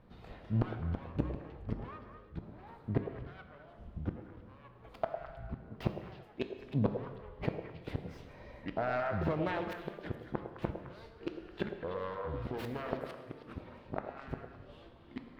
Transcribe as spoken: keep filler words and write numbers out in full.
Uh, tonight, uh, tonight.